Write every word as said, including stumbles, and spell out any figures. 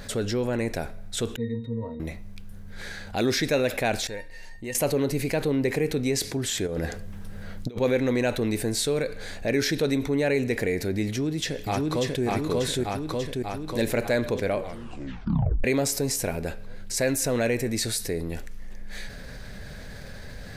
sua giovane età, sotto i ventuno anni. All'uscita dal carcere gli è stato notificato un decreto di espulsione. Dopo aver nominato un difensore, è riuscito ad impugnare il decreto ed il giudice ha accolto il ricorso. Nel frattempo, però, è rimasto in strada, senza una rete di sostegno.